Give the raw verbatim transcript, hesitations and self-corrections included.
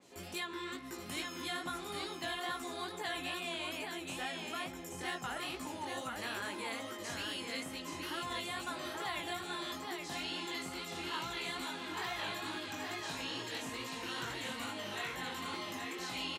दिव्यमङ्गलमूर्तये सर्वत्र परिपूर्णाय श्रीनृसिंहाय मङ्गलम्